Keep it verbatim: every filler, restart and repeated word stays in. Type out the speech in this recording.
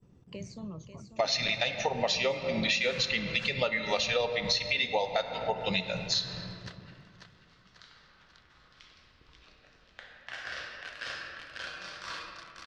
Facilitar informació en condicions que impliquin la violació del principi d'igualtat d'oportunitats.